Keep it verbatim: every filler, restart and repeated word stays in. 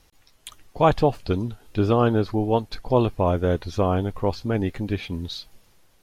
Quite often, designers will want to qualify their design across many conditions.